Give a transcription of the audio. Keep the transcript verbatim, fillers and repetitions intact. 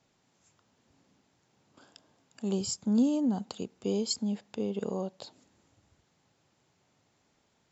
листни на три песни вперед